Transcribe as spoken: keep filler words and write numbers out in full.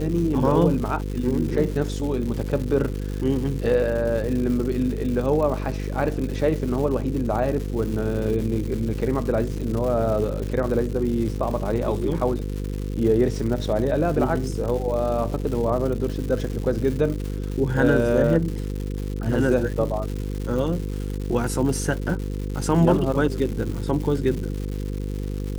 اللي هو اه المع... اللي شايف نفسه المتكبر، م- آه، اللي لما بي- اللي هو حش... عارف إن شايف ان هو الوحيد اللي عارف، وان ان إن كريم عبد العزيز ان هو كريم عبد العزيز ده بيستعبط عليه او بالظبط. بيحاول ي- يرسم نفسه عليه. لا م- بالعكس، هو اعتقد هو عمل الدور ده بشكل كويس جدا. وهنا آه، الزاهد هنا هنا الزاهد الزاهد طبعا. اه وعصام السقا. عصام يا برضو نهار كويس ابيض، جدا، عصام كويس جدا.